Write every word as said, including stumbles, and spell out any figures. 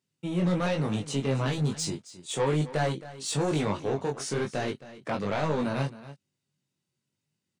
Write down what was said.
家の前の道で毎日、勝利隊、勝利を報告する隊がドラを鳴ら